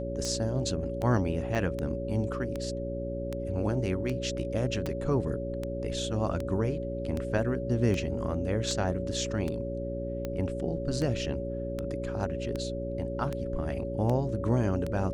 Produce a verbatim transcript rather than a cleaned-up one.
the sounds of an army ahead of them increased, and when they reached the edge of the covert, they saw a great Confederate division on their side of the stream, in full possession of the cottages and occupying all the ground about